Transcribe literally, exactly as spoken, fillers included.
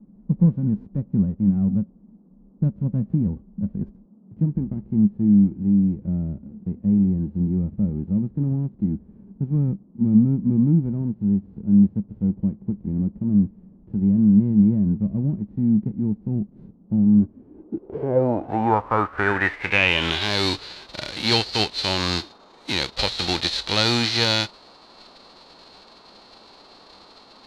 Of course, I'm just speculating now, but that's what I feel, at least. Jumping back into the uh, the aliens and U F Os, I was going to ask you, because we're, we're, mo we're moving on to this in this episode quite quickly, and we're coming to the end, near the end, but I wanted to get your thoughts on how the U F O field is today, and how uh, your thoughts on, you know, possible disclosure.